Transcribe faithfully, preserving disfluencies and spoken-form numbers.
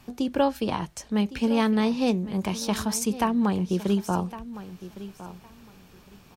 dibrofiad, mae peiriannau hyn yn gallu achosi damwain ddifrifol.